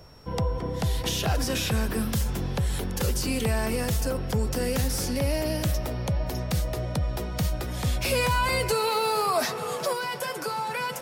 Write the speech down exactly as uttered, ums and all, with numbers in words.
Шаг за шагом, то теряя, то путая след, я иду.